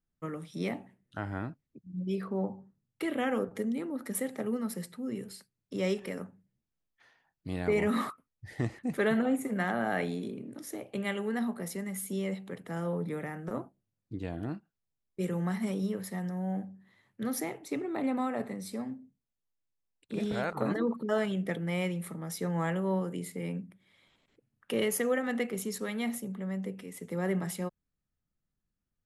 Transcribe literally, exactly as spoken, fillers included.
Ajá. Y me dijo, qué raro, tendríamos que hacerte algunos estudios. Y ahí quedó. Mira Pero, vos. pero no hice nada y no sé, en algunas ocasiones sí he despertado llorando, Ya. pero más de ahí, o sea, no, no sé, siempre me ha llamado la atención. Qué Y raro, cuando he ¿no? buscado en internet información o algo, dicen que seguramente que sí sueñas, simplemente que se te va demasiado.